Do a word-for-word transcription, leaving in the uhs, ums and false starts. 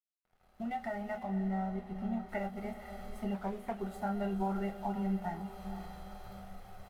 Una cadena combinada de pequeños cráteres se localiza cruzando el borde oriental.